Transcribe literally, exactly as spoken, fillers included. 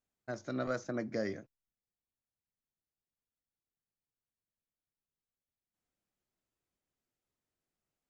هستنى بقى السنة الجاية.